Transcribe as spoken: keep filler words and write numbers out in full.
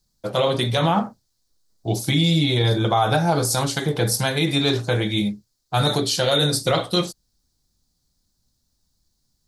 طلبة الجامعة، وفي اللي بعدها بس انا مش فاكر كانت اسمها ايه، دي للخريجين. انا كنت شغال انستراكتور.